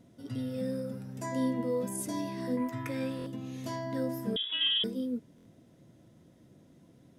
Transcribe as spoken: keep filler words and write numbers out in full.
Yêu đi bộ dưới hàng cây đâu vừa